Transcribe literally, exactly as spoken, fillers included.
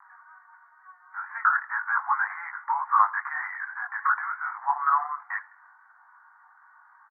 The secret is that when the Higgs boson decays, it produces well-known... It